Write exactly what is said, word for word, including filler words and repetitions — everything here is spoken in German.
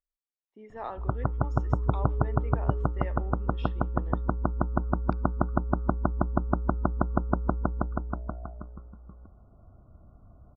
Dieser Algorithmus ist aufwendiger als der oben beschriebene.